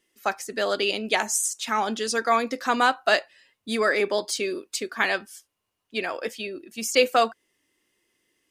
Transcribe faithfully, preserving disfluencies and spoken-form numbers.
flexibility. And yes, challenges are going to come up, but you are able to to kind of, you know, if you if you stay focused